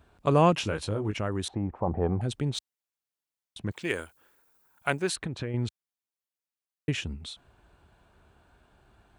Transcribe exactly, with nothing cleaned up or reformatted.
A large letter which I received from him has been clear, and this contains.